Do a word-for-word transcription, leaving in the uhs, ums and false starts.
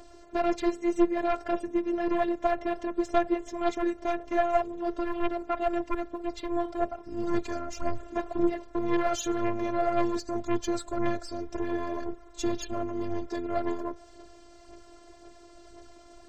Dar acest deziderat ca să devină realitate ar trebui să aveți majoritatea voturilor în Parlamentul Republicii Moldova. Nu chiar așa. Dar cum e? Unirea și reunirea este un proces conex între ceea ce noi numim integrare europeană.